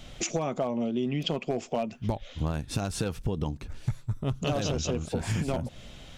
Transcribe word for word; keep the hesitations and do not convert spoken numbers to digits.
Froid encore, là. Les nuits sont trop froides. Bon, ouais, ça ne sève pas donc. Non, ça ne sève pas. Non.